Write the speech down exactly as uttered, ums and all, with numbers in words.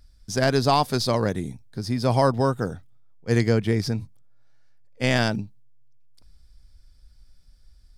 is at his office already because he's a hard worker. Way to go, Jason. And